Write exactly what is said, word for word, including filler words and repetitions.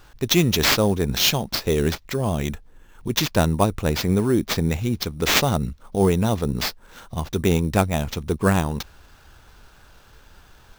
The ginger sold in the shops here is dried, which is done by placing the roots in the heat of the sun or in ovens after being dug out of the ground.